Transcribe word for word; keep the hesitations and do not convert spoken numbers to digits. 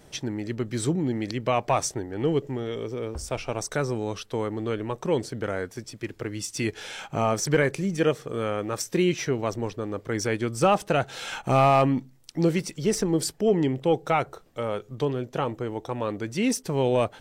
либо безумными, либо опасными. Ну вот мы, Саша рассказывала, что Эммануэль Макрон собирается теперь провести, э, собирает лидеров э, на встречу, возможно, она произойдет завтра. Э, но ведь если мы вспомним то, как э, Дональд Трамп и его команда действовала,